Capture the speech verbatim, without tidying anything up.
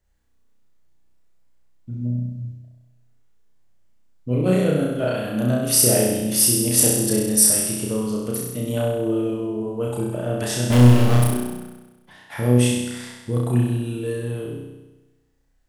مم. والله انا لا يعني انا نفسي عادي، نفسي نفسي اكون زي الناس عادي كده واظبط الدنيا و- واكل بقى بشاميل واكل حواوشي واكل